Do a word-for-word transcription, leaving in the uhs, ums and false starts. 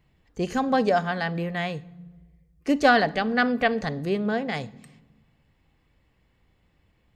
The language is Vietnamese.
thì không bao giờ họ làm điều này. Cứ cho là trong năm trăm thành viên mới này,